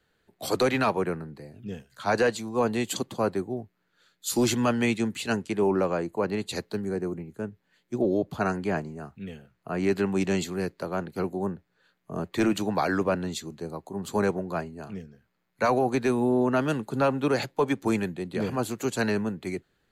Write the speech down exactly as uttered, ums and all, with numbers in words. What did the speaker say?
거덜이 나버렸는데 네. 가자 지구가 완전히 초토화되고 수십만 명이 지금 피난길에 올라가 있고 완전히 잿더미가 되고 그러니까 이거 오판한 게 아니냐. 네. 아, 얘들 뭐 이런 식으로 했다가 결국은 어, 뒤로 주고 말로 받는 식으로 돼갖고 그럼 손해본 거 아니냐. 네. 라고 하게 되고 나면 그 나름대로 해법이 보이는데 이제 네. 하마스를 쫓아내면 되게